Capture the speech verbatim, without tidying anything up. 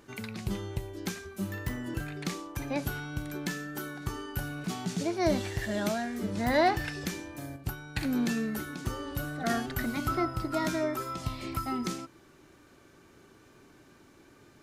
This, this is trailer. This mm, are connected together. And